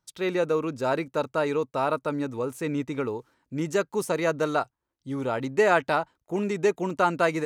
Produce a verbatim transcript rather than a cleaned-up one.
ಆಸ್ಟ್ರೇಲಿಯಾದವ್ರು ಜಾರಿಗ್ ತರ್ತಾ ಇರೋ ತಾರತಮ್ಯದ್ ವಲ್ಸೆ ನೀತಿಗಳು ನಿಜಕ್ಕೂ ಸರಿಯಾದ್ದಲ್ಲ. ಇವ್ರ್ ಆಡಿದ್ದೇ ಆಟ, ಕುಣ್ದಿದ್ದೇ ಕುಣ್ತ ಅಂತಾಗಿದೆ.